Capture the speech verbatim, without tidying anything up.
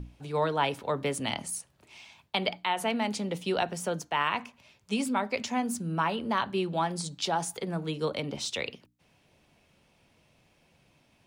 of your life or business. And as I mentioned a few episodes back, these market trends might not be ones just in the legal industry.